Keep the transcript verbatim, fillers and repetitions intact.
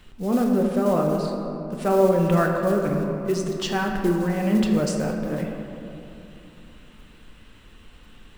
One of the fellows, the fellow in dark clothing, is the chap who ran into us that day.